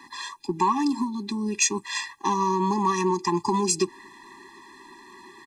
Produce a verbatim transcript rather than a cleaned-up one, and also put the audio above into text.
Кубань голодуючу, ми маємо там комусь допомогти.